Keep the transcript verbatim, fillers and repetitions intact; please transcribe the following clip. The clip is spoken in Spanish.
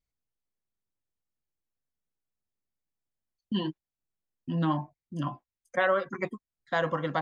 Mm, no, no. Claro, eh, porque tú claro, porque el